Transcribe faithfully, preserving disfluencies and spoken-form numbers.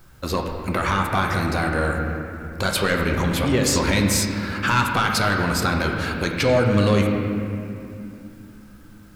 up and their half back lines are there. That's where everything comes from. Yes. So hence half backs are going to stand out. Like Jordan Malloy